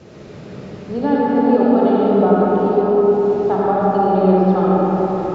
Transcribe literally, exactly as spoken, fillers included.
Nina recently opened a new barbecue tapas in New York.